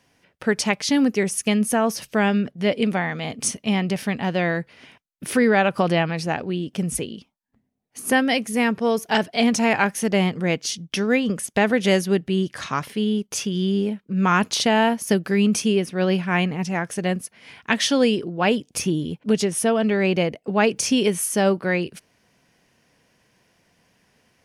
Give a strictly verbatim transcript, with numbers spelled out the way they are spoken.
protection with your skin cells from the environment and different other free radical damage that we can see. Some examples of antioxidant-rich drinks, beverages would be coffee, tea, matcha. So green tea is really high in antioxidants. Actually, white tea, which is so underrated. White tea is so great.